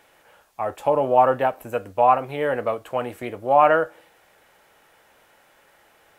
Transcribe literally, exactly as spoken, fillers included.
Our total water depth is at the bottom here and about twenty feet of water.